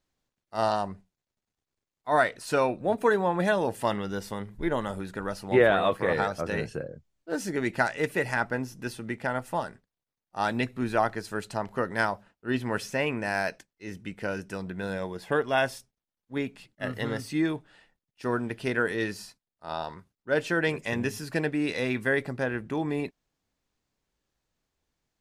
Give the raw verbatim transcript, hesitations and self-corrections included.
Um, all right, so one forty-one, we had a little fun with this one. We don't know who's going to wrestle one forty-one yeah, okay. for Ohio State. I was gonna say. This is going to be kind of, if it happens, this would be kind of fun. Uh, Nick Bouzakis versus Tom Crook. Now, the reason we're saying that is because Dylan D'Amelio was hurt last week at mm-hmm. M S U. Jordan Decatur is um, redshirting, and this is going to be a very competitive dual meet.